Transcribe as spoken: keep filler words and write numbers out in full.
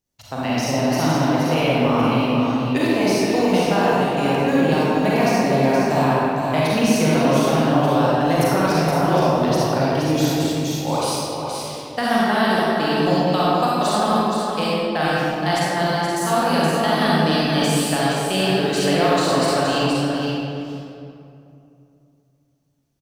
saamelaisteemaa, niin yhteistuumisväärtettiin, että kyllä me käsitellään sitä, eikö missiota voisi vähän olla, että let's karsitaan luovuudesta kaikki mystisyyys pois. Tähän päädyttiin, mutta pakko sanoa, että näistä, näistä sarjasta tähän mennessä tehdyistä jaksoista, niin